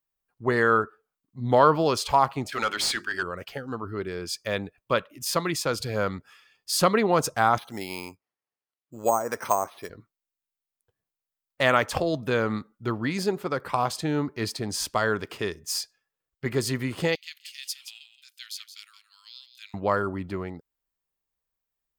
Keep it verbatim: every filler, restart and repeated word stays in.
where Marvel is talking to another superhero, and I can't remember who it is. And, but somebody says to him, somebody once asked me why the costume. And I told them the reason for the costume is to inspire the kids. Because if you can't give kids hope that there's a better world, then why are we doing that?